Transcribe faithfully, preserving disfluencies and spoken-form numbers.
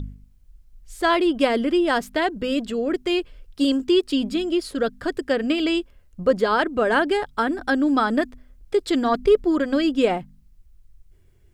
साढ़ी गैलरी आस्तै बेजोड़ ते कीमती चीजें गी सुरक्खत करने लेई बजार बड़ा गै अनअनुमानत ते चनौतीपूर्ण होई गेआ ऐ।